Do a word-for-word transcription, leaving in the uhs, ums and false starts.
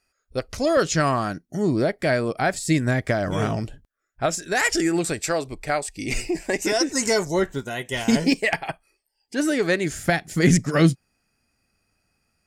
The Clurachon. Ooh, that guy. I've seen that guy around. Yeah. Was, actually, it looks like Charles Bukowski. like, See, I think I've worked with that guy. Yeah. Just think of any fat-faced, gross